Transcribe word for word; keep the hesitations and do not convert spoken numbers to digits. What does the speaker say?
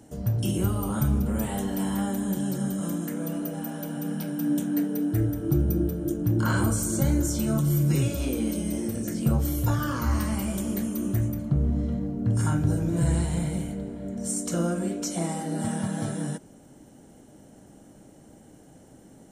Your umbrella, umbrella. I'll sense your fears, your fight. I'm the mad storyteller.